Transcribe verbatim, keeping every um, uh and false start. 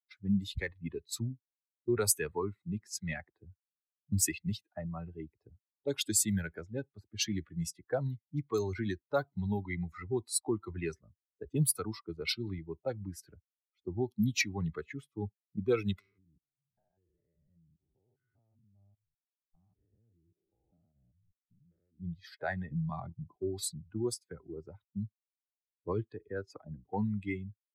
Geschwindigkeit wieder zu, so dass der Wolf nichts merkte und sich nicht einmal regte. Так что семеро козлят поспешили принести камни и положили так много ему в живот, сколько влезло. Затем старушка зашила его так быстро, что волк ничего не почувствовал и даже не... ihm die Steine im Magen großen Durst verursachten, wollte er zu einem Brunnen gehen